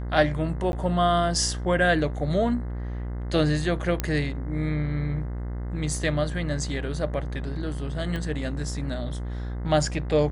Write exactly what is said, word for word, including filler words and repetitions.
algo un poco más fuera de lo común. Entonces yo creo que mmm, mis temas financieros a partir de los dos años serían destinados más que todo